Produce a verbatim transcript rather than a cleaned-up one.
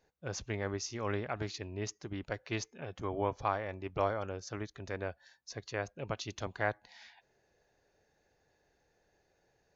A Spring M V C-only application needs to be packaged uh, to a WAR file and deployed on a solid container, such as Apache Tomcat.